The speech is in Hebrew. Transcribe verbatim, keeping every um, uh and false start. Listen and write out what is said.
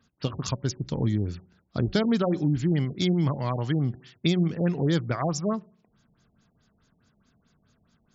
צריך לחפש את האויב. היותר מדי אויבים, אם הערבים, אם אין אויב בעזה,